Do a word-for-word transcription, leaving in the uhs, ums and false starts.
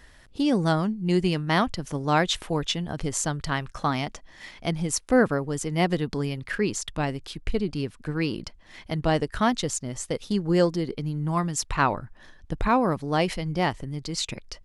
He alone knew the amount of the large fortune of his sometime client, and his fervor was inevitably increased by the cupidity of greed, and by the consciousness that he wielded an enormous power, the power of life and death in the district.